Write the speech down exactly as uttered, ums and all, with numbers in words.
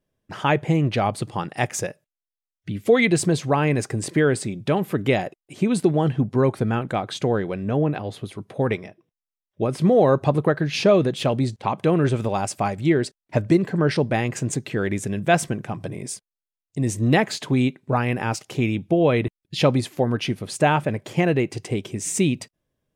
high-paying jobs upon exit. Before you dismiss Ryan as conspiracy, don't forget, he was the one who broke the Mount Gox story when no one else was reporting it. What's more, public records show that Shelby's top donors over the last five years have been commercial banks and securities and investment companies. In his next tweet, Ryan asked Katie Boyd, Shelby's former chief of staff and a candidate to take his seat,